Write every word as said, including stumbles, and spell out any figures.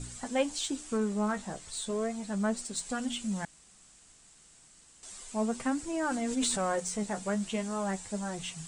At length she flew right up, soaring at a most astonishing rate, while the company on every side set up one general acclamation.